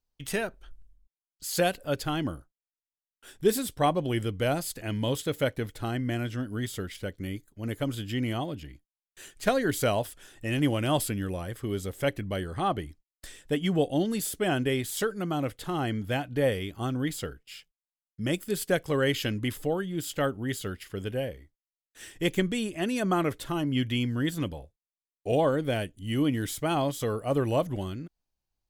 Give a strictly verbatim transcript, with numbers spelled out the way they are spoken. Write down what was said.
Tip: set a timer. This is probably the best and most effective time management research technique when it comes to genealogy. Tell yourself, and anyone else in your life who is affected by your hobby, that you will only spend a certain amount of time that day on research. Make this declaration before you start research for the day. It can be any amount of time you deem reasonable, or that you and your spouse or other loved one